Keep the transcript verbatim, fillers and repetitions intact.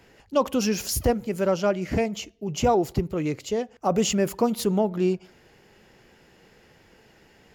no, którzy już wstępnie wyrażali chęć udziału w tym projekcie, abyśmy w końcu mogli